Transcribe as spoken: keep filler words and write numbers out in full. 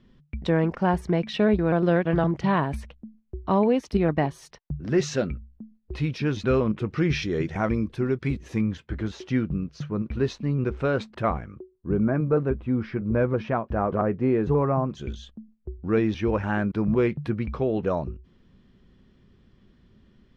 During class, make sure you are alert and on task. Always do your best. Listen. Teachers don't appreciate having to repeat things because students weren't listening the first time. Remember that you should never shout out ideas or answers. Raise your hand and wait to be called on.